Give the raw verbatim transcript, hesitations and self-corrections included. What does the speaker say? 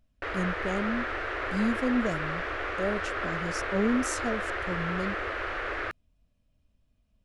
And then, even then, urged by his own self-torment,